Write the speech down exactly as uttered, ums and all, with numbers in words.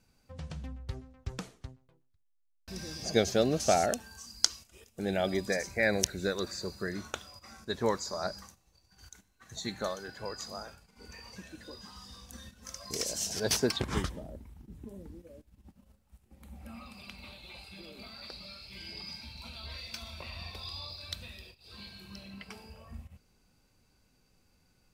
It's going to film the fire. And then I'll get that candle because that looks so pretty. The torch light. I should call it a torch light. Yeah, that's such a pretty fire.